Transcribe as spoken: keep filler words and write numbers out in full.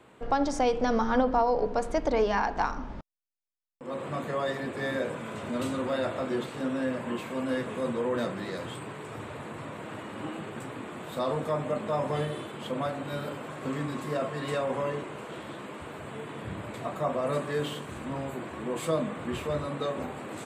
પંચ સહિતના મહાનુભાવો ઉપસ્થિત રહ્યા હતા. રત્ન કહેવાય એ રીતે નરેન્દ્રભાઈ આખા દેશને અને વિશ્વને એક દોરડે આપી રહ્યા છે. સારું કામ કરતા હોય, સમાજને નવી નીતિ આપી રહ્યા હોય, આખા ભારત દેશનું રોશન વિશ્વની અંદર